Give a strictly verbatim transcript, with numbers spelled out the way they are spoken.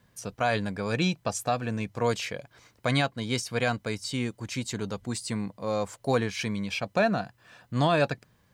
правильно говорить, поставлены и прочее. Понятно, есть вариант пойти к учителю, допустим, в колледж имени Шопена, но я так